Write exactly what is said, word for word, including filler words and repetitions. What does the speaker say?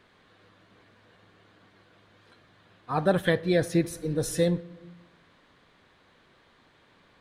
Other fatty acids in the same